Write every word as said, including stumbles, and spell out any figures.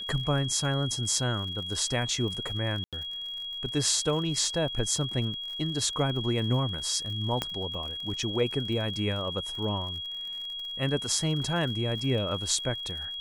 combined silence and sound of the statue of the commander, but this stony step had something indescribably enormous and multiple about it, which awakened the idea of a throng, and at the same time the idea of a spectre.